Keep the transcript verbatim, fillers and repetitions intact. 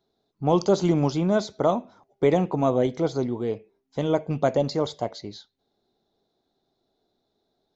Moltes limusines, però, operen com a vehicles de lloguer, fent la competència als taxis.